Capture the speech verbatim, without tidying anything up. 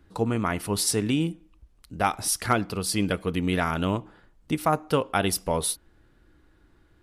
come mai fosse lì, da scaltro sindaco di Milano, di fatto ha risposto: